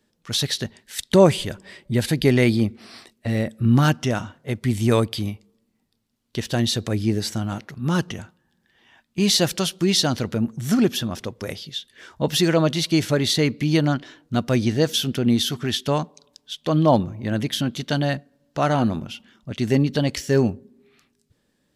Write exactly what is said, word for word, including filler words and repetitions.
Προσέξτε, φτώχεια. Γι' αυτό και λέγει ε, μάταια επιδιώκει και φτάνει σε παγίδες θανάτου. Μάταια. Είσαι αυτός που είσαι, άνθρωπε μου. Δούλεψε με αυτό που έχεις. Όπως οι γραμματείς και οι Φαρισαίοι πήγαιναν να παγιδεύσουν τον Ιησού Χριστό στον νόμο για να δείξουν ότι ήταν παράνομος, ότι δεν ήταν εκ Θεού.